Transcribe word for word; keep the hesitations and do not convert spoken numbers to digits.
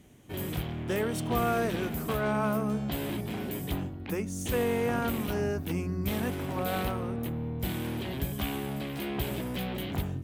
There is quite a crowd. They say I'm living in a cloud.